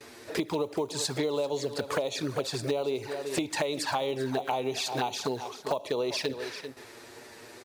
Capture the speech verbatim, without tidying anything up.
People reported severe levels of depression, which is nearly three times higher than the Irish national population.